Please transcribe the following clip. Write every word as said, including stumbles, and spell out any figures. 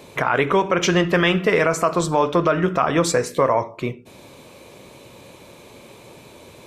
Carico precedentemente era stato svolto dal liutaio Sesto Rocchi.